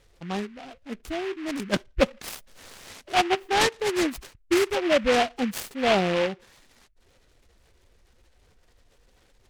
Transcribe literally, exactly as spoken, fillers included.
Am I, I carried many notebooks. And the first thing is, be deliberate and slow.